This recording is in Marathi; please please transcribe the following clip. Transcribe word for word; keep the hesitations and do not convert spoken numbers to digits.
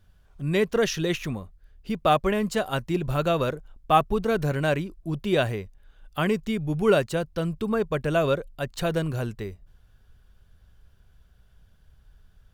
नेत्रश्लेष्म ही पापण्यांच्या आतील भागावर पापुद्रा धरणारी ऊती आहे आणि ती बुबुळाच्या तंतुमय पटलावर आच्छादन घालते.